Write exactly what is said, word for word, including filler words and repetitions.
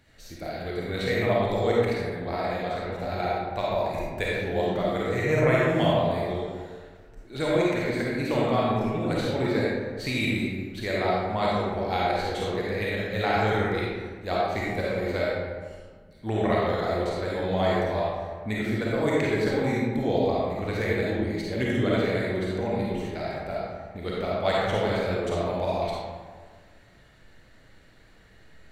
sitä ei kuitenkin seinällä, mutta oikeasti niin vähän enemmän semmoista älä tapa itse luokkaa. Ei herra jumala, niin kuin, se on oikeasti se ison kannus. Mulle se oli se siiri siellä maikrofon ääressä, jos se oikein elää hörpi ja sitten oli se luuranko, joka ei ole sitä ilman maitoa. Niin sillä, että oikeasti se oli tuolla niin se seinäjuhlista. Ja nykyään seinäjuhlistit on niin sitä, että, niin kuin, että vaikka somessa ei saa olla pahasta.